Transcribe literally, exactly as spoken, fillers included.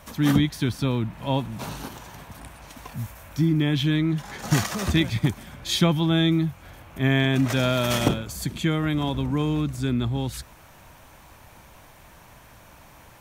three weeks or so, all de-neiging, take, shoveling, and uh, securing all the roads and the whole